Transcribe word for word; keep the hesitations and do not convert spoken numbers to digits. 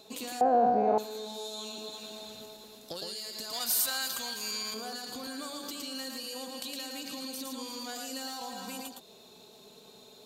كافرون قل يتوفاكم ملك الموت الذي وكل بكم ثم إلى ربكم